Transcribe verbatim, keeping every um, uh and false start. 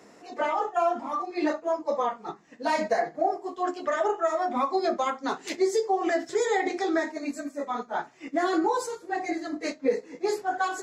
बराबर बराबर भागों में इलेक्ट्रॉन को बांटना, लाइक दैट बॉन्ड को तोड़ के बराबर बराबर भागों में बांटना, इसी को फ्री रेडिकल मैकेनिज्म से बनता है। यहाँ नो सच मैकेनिज्म टेक प्लेस। इस प्रकार से